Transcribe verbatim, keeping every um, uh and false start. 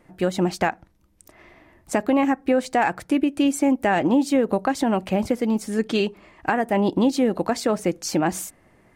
発表しました。昨年発表したアクティビティセンターにじゅうごカ所の建設に続き、新たににじゅうごカ所を設置します。